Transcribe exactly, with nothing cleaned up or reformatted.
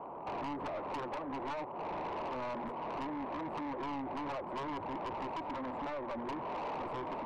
He's uh, clear one good well. Um, we briefly we we like to if you if you sit on a small venue, so if you